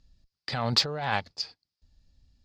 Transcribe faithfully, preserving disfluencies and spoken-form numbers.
counteract